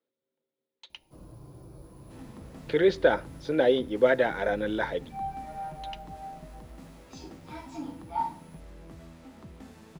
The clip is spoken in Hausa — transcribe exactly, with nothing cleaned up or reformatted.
Kirista suna yin ibada a ranar Lahadi.